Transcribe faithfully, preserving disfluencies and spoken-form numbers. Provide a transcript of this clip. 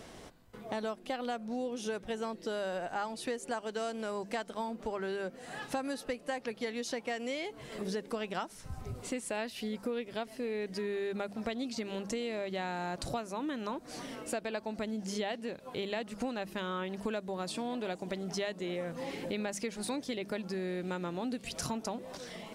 Alors Carla Bourges présente à Ansuès-la-Redonne au cadran pour le fameux spectacle qui a lieu chaque année. Vous êtes chorégraphe? C'est ça, je suis chorégraphe de ma compagnie que j'ai montée euh, il y a trois ans maintenant. Ça s'appelle la compagnie Diade. Et là du coup on a fait un, une collaboration de la compagnie Diade et, euh, et Masque et Chaussons qui est l'école de ma maman depuis trente ans.